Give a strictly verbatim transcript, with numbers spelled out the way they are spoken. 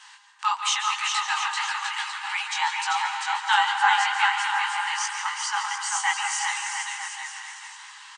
But we should be good to go with the regen on. No, the crazy guys are using this from some insane.